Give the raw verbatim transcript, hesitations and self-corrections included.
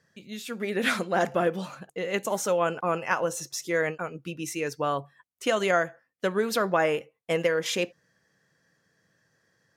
You should read it on Lad Bible. It's also on, on Atlas Obscure and on B B C as well. T L D R, the roofs are white and they're shaped